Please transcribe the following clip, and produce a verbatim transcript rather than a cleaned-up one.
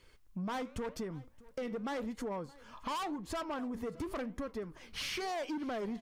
my totem and my rituals? How would someone with a different totem share in my